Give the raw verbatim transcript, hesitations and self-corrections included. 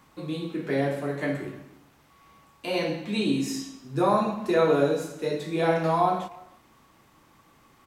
being prepared for a country. And please don't tell us that we are not